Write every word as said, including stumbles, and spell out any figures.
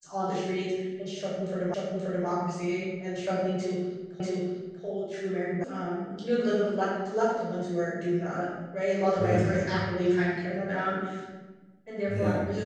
on the streets and struggling for democracy and struggling to hold true American values. Um, you know, the neglect neglected ones who are doing that, right? A lot of whites are actively trying to tear that down, and therefore, like,